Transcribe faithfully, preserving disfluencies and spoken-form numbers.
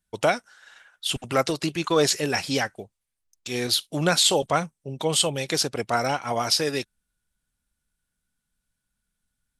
Bogotá, su plato típico es el ajiaco, que es una sopa, un consomé que se prepara a base de